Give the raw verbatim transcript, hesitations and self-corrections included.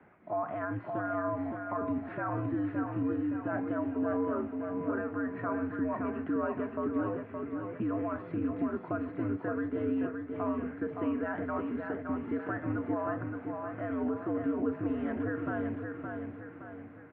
all answers, all these challenges, if you really sat down below, whatever challenge you want me to do, I guess I'll do it. If you don't want to see me do the questions every day, um, to say that, and I'll do something different in the vlog, and Melissa will do it with me and her friends.